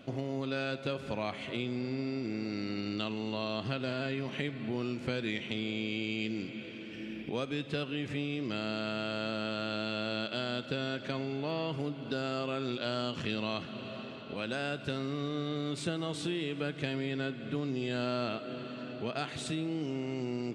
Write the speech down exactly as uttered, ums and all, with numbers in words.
لا تفرح إن الله لا يحب الفرحين وابتغ فيما آتاك الله الدار الآخرة ولا تنس نصيبك من الدنيا وأحسن